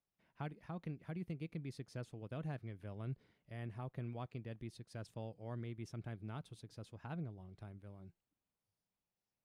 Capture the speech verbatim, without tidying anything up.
How do how can how do you think it can be successful without having a villain? And how can Walking Dead be successful, or maybe sometimes not so successful, having a longtime villain?